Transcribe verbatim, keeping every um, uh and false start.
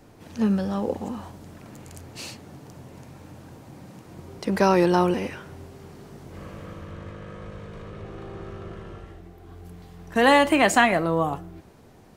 你係咪嬲我啊？點解我要嬲你啊？佢咧聽日生日啦喎！